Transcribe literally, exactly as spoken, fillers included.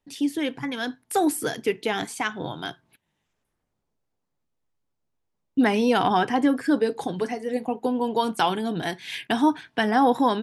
踢碎，把你们揍死，就这样吓唬我们。没有，他就特别恐怖，他就在那块儿咣咣咣凿那个门。然后本来我和我妹